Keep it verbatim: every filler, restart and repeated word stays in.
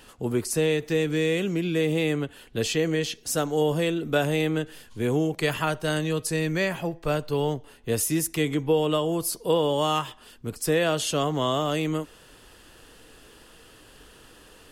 ובקצה תבל מלהם, לשמש שם אוהל בהם, והוא כחתן יוצא מחופתו, יסיס כגבור לרוץ אורח, בקצה השמיים.